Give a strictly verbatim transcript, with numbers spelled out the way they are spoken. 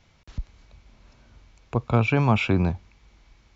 покажи машины